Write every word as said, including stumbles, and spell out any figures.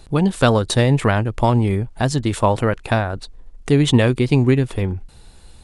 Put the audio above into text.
When a fellow turns round upon you as a defaulter at cards, there is no getting rid of him.